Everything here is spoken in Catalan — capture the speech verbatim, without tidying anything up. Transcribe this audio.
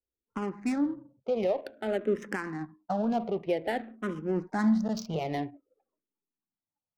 El film té lloc a la Toscana, a una propietat als voltants de Siena.